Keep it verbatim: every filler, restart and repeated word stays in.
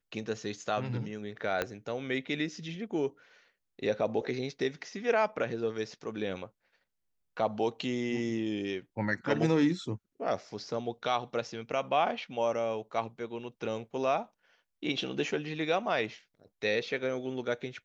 quinta, sexta, sábado, Uhum. domingo em casa. Então meio que ele se desligou. E acabou que a gente teve que se virar pra resolver esse problema. Acabou que. Como é que Acabou. terminou isso? Ah, fuçamos o carro pra cima e pra baixo. Uma hora o carro pegou no tranco lá. E a gente não deixou ele desligar mais. Até chegar em algum lugar que a gente